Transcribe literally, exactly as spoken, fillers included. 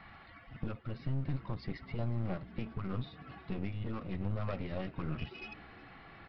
Los presentes consistían en artículos de vidrio en una variedad de colores.